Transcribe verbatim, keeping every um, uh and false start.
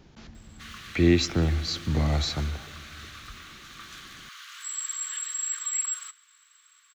песни с басом.